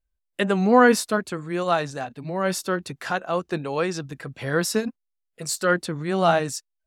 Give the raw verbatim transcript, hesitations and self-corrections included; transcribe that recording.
And the more I start to realize that, the more I start to cut out the noise of the comparison and start to realize